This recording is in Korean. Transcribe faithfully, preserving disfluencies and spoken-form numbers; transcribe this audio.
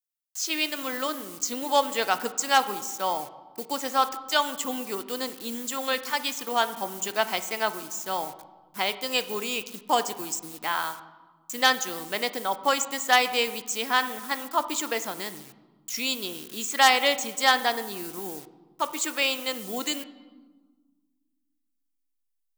시위는 물론 증오범죄가 급증하고 있어 곳곳에서 특정 종교 또는 인종을 타깃으로 한 범죄가 발생하고 있어 갈등의 골이 깊어지고 있습니다. 지난주 맨해튼 어퍼이스트 사이드에 위치한 한 커피숍에서는 주인이 이스라엘을 지지한다는 이유로 커피숍에 있는 모든